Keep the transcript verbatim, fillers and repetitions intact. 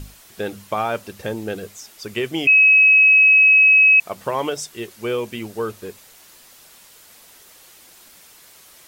within five to ten minutes. So give me, I promise it will be worth it.